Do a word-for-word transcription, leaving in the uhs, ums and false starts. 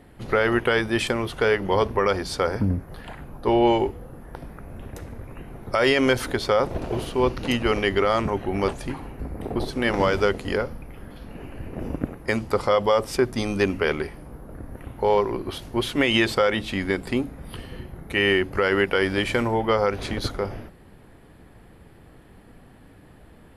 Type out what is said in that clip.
Privatisation उसका एक बहुत बड़ा हिस्सा है। तो आईएमएफ के साथ उस वक्त की जो निगरान हुकूमत थी उसने मुआहदा किया इंतखाबात से तीन दिन पहले, और उस, उसमें ये सारी चीज़ें थीं कि प्राइवेटाइजेशन होगा हर चीज़ का,